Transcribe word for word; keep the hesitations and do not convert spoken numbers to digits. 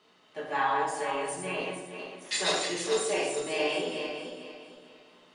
The vowel say is name. So this will say may,